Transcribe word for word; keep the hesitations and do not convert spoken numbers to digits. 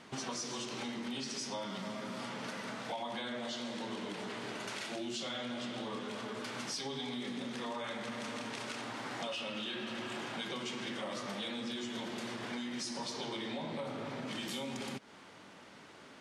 Спасибо, что мы вместе с вами помогаем нашему городу, улучшаем наш город. Сегодня мы открываем наш объект. Это очень прекрасно. Я надеюсь, что мы без простого ремонта ведем